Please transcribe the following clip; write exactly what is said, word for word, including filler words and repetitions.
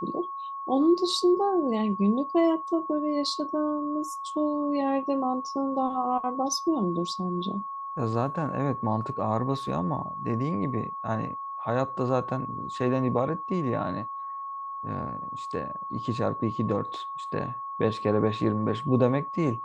olabilir. Onun dışında yani günlük hayatta böyle yaşadığımız çoğu yerde mantığın daha ağır basmıyor mudur sence? Ya zaten evet, mantık ağır basıyor ama dediğin gibi yani hayatta zaten şeyden ibaret değil yani. Ee, işte iki çarpı iki dört, işte beş kere beş yirmi beş, bu demek değil.